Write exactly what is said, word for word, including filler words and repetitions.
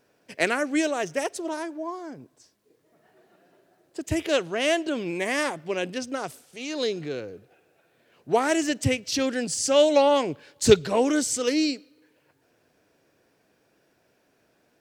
And I realized that's what I want. To take a random nap when I'm just not feeling good. Why does it take children so long to go to sleep?